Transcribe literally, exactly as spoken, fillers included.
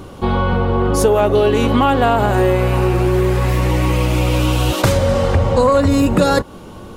So I go live my life. Only God